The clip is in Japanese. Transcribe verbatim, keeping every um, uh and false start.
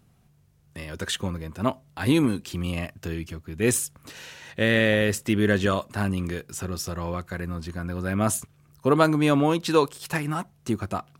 えー、私河野源太の歩む君へという曲です。えー、スティーブラジオターニング、そろそろお別れの時間でございます。この番組をもう一度聞きたいなっていう方、